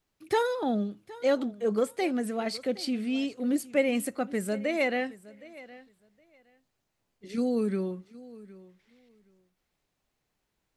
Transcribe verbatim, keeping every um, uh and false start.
Então, eu, eu gostei, mas eu acho que eu tive uma experiência com a pesadeira. Juro.